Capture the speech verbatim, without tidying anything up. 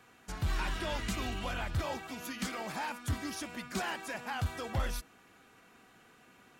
I go through what I go through so you don't have to. You should be glad to have the worst.